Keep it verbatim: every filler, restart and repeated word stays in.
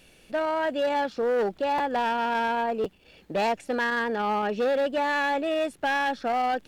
Довє шуке лалі, бексмано жиргялі з пашок